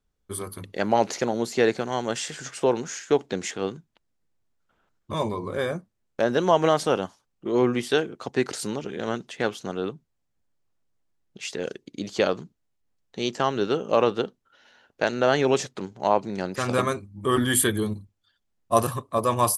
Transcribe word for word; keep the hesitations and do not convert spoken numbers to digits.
zaten. Ya mantıken olması gereken o ama işte çocuk sormuş. Yok demiş kadın. Allah Allah. E Ben dedim ambulansı ara. Öldüyse kapıyı kırsınlar hemen şey yapsınlar dedim. İşte ilk yardım. İyi tamam dedi aradı. Ben de ben yola çıktım. Abim gelmiş. sen de hemen öldüyse diyorsun. Adam adam hasta.